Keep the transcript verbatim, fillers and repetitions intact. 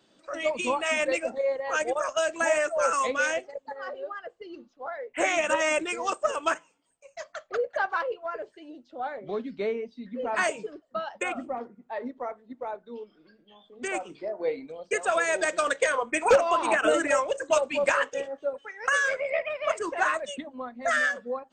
Cream eating ass nigga. Man, get your ugly ass on, man. He want to see you twerk. Head ass nigga, what's up, man? He's talking about he want to see you twerk. Boy, you gay and shit. You probably, hey, big, you probably, he probably, he probably do, you know what I'm saying? That way, you know what I'm saying? Get your ass back on the camera, big. What the fuck you got a hoodie on? What you supposed to be got? What you got?